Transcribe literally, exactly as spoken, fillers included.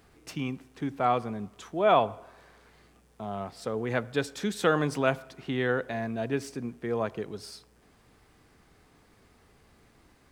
eighteenth, two thousand twelve. Uh, so we have just two sermons left here, and I just didn't feel like it was